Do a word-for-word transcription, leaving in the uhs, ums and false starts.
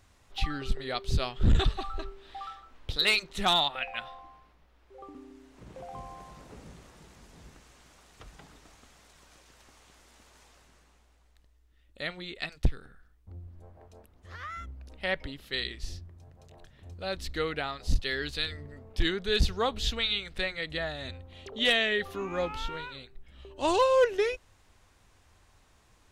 cheers me up, so. Plankton! And we enter. Happy face. Let's go downstairs and do this rope swinging thing again. Yay for rope swinging. Oh, Link!